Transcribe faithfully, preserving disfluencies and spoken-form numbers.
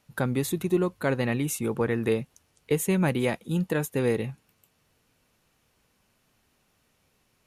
Cambió su título cardenalicio por el de "Esse Maria in Trastevere".